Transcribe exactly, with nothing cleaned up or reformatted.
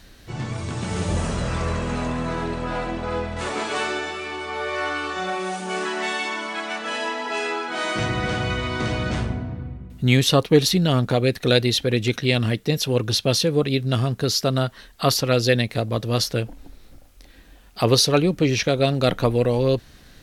Նյու Սաթ Ուելսի նահանգապետ Գլադիս Բերեջիկլիան հայտնեց, որ կսպասե, որ իր նահանգը ստանա AstraZeneca պատվաստը։ Ավստրալիու բժշկական կարգավորողը